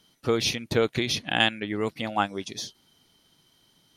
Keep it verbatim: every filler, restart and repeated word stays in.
Persian, Turkish, and European languages.